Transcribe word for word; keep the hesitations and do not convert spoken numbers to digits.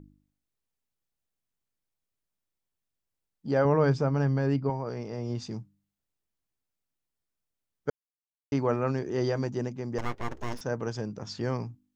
Y hago los exámenes médicos en, en ISIM. Igual la uni- ella me tiene que enviar la carta esa de presentación.